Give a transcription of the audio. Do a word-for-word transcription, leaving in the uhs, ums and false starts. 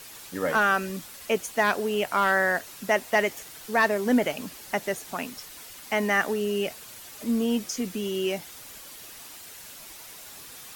You're right. Um, it's that we are, that, that it's rather limiting at this point, and that we need to be